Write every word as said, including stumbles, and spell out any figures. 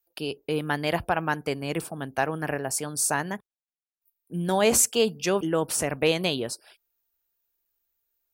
que, eh, maneras para mantener y fomentar una relación sana. No es que yo lo observé en ellos.